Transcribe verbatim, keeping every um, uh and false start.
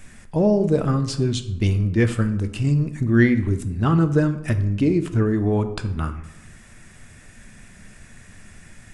All the answers being different, the king agreed with none of them and gave the reward to none.